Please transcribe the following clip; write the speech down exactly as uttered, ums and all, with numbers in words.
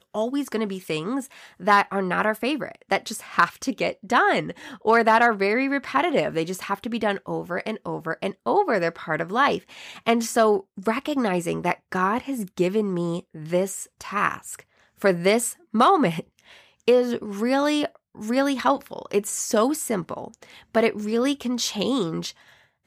always going to be things that are not our favorite, that just have to get done, or that are very repetitive. They just have to be done over and over and over. They're part of life. And so recognizing that God has given me this task for this moment is really, really helpful. It's so simple, but it really can change